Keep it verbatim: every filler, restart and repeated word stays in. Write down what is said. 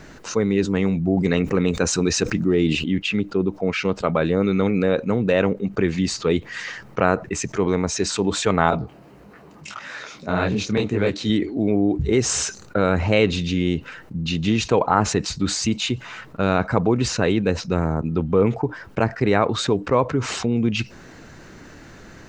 foi mesmo aí um bug na implementação desse upgrade, e o time todo continua trabalhando, não, não deram um previsto aí para esse problema ser solucionado. Uh, a gente também teve aqui o ex-head uh, de, de Digital Assets do Citi, uh, acabou de sair da, da, do banco para criar o seu próprio fundo de